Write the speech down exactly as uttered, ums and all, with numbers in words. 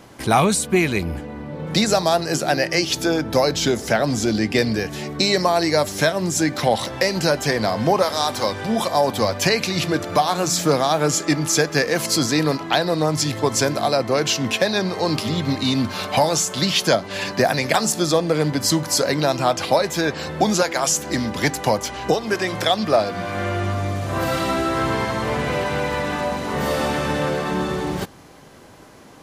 Klaus Behling. Dieser Mann ist eine echte deutsche Fernsehlegende. Ehemaliger Fernsehkoch, Entertainer, Moderator, Buchautor, täglich mit Bares für Rares im Z D F zu sehen und einundneunzig Prozent aller Deutschen kennen und lieben ihn. Horst Lichter, der einen ganz besonderen Bezug zu England hat, heute unser Gast im Britpod. Unbedingt dranbleiben.